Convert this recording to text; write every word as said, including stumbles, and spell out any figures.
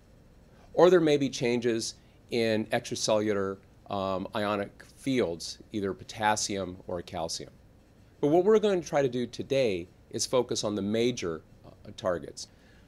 Or there may be changes in extracellular um, ionic fields, either potassium or calcium. But what we're going to try to do today is focus on the major uh, targets.